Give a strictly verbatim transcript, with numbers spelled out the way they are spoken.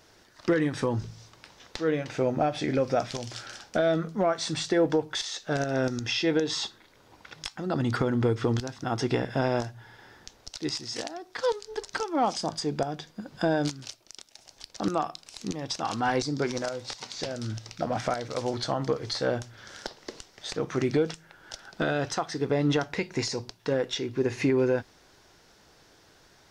Brilliant film. Brilliant film. Absolutely love that film. Um, right, some steel books. Um, Shivers. I haven't got many Cronenberg films left now to get. Uh, this is uh, the cover art's not too bad. Um, I'm not. You know, it's not amazing, but you know, it's, it's um, not my favourite of all time, but it's uh, still pretty good. Uh, Toxic Avenger. I picked this up dirt cheap with a few other